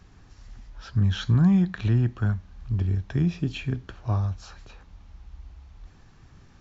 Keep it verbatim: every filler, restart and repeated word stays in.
смешные клипы две тысячи двадцать